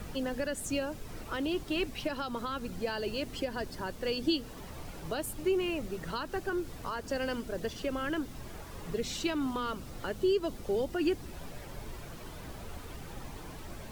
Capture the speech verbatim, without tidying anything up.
नगरस्य अनेकेभ्यः महाविद्यालयेभ्यः छात्रैः बस् दिने विघातकम् आचरणं प्रदर्श्यमाणं दृश्यं माम् अतीव कोपयत्।